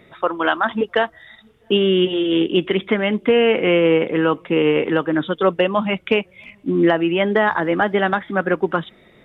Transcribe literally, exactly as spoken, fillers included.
fórmula mágica y, y tristemente eh, lo que lo que nosotros vemos es que la vivienda, además de la máxima preocupación